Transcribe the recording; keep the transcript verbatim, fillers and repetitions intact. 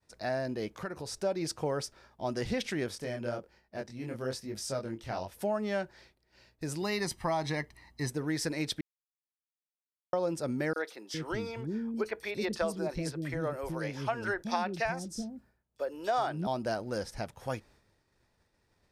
and a critical studies course on the history of stand-up at the University of Southern California. His latest project is the recent H B O Carlin's American Dream. Wikipedia tells me that he's appeared on over a hundred podcasts, but none on that list have quite